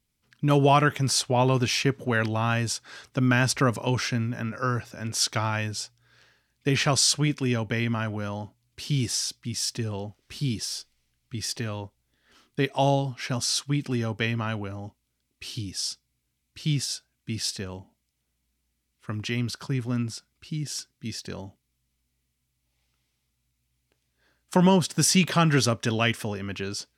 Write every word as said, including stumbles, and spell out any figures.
No water can swallow the ship where lies the master of ocean and earth and skies. They shall sweetly obey my will. Peace, be still. Peace, be still. They all shall sweetly obey my will. Peace, peace, be still. From James Cleveland's Peace, Be Still. For most, the sea conjures up delightful images.